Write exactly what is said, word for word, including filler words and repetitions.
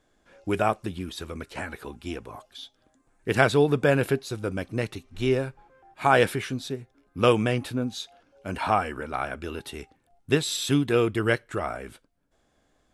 without the use of a mechanical gearbox. It has all the benefits of the magnetic gear, high efficiency, low maintenance, and high reliability. This pseudo-direct drive